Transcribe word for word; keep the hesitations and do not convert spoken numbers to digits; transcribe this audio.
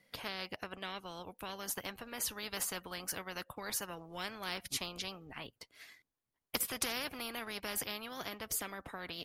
keg of a novel follows the infamous Reva siblings over the course of a one life-changing night. It's the day of Nina Reba's annual end-of-summer party,